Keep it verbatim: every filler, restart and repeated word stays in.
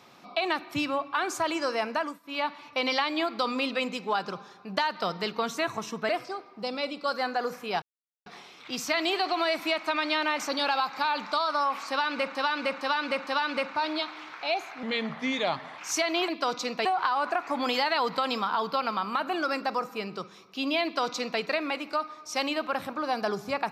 en activo han salido de Andalucía en el año dos mil veinticuatro. Datos del Consejo Superior de Médicos de Andalucía. Y se han ido, como decía esta mañana el señor Abascal, todos se van de este, van de este, van de este, van de España. Es mentira. Se han ido quinientos ochenta y tres a otras comunidades autónomas, autónomas, más del noventa por ciento. quinientos ochenta y tres médicos se han ido, por ejemplo, de Andalucía a